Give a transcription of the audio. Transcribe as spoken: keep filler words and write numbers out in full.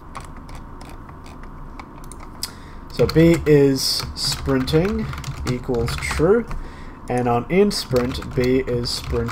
So B is sprinting equals true, and on in sprint, B is sprint